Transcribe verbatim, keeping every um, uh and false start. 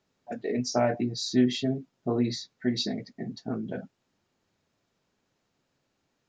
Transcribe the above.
inside the Asushin Police Precinct in Tondo.